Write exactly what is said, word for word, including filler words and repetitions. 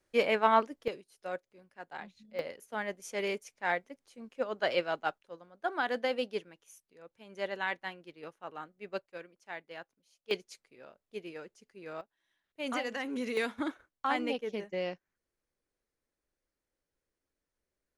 Bir ev aldık ya üç dört gün Hı kadar. hı. Ee, sonra dışarıya çıkardık. Çünkü o da eve adapte olamadı ama arada eve girmek istiyor. Pencerelerden giriyor falan. Bir bakıyorum içeride yatmış. Geri çıkıyor. Giriyor, çıkıyor. Ay, Pencereden giriyor. Anne anne kedi. kedi.